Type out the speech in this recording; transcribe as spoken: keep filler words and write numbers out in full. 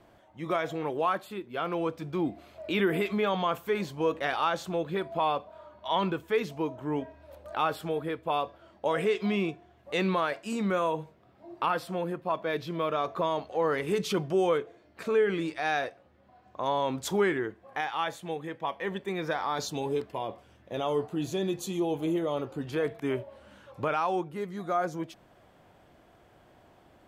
You guys want to watch it? Y'all know what to do. Either hit me on my Facebook at I Smoke Hip Hop on the Facebook group, I Smoke Hip Hop, or hit me in my email, I smoke hip hop at gmail dot com, or hit your boy clearly at um, Twitter at I Smoke Hip Hop. Everything is at I Smoke Hip Hop, and I will present it to you over here on the projector. But I will give you guys what you